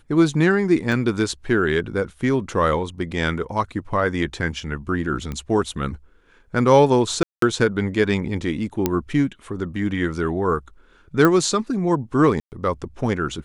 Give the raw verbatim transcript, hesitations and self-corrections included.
It was nearing the end of this period that field trials began to occupy the attention of breeders and sportsmen, and although setters had been getting into equal repute for the beauty of their work, there was something more brilliant about the pointers of